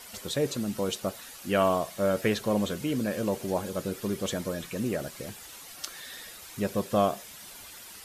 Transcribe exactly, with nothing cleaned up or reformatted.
seitsemäntoista ja Phase kolme viimeinen elokuva, joka tuli tosiaan toinen jälkeen. Ja tota,